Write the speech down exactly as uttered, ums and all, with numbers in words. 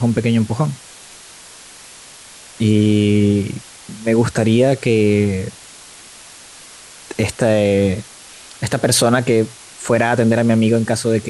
un pequeño empujón. Y me gustaría que esta, esta persona que fuera a atender a mi amigo en caso de que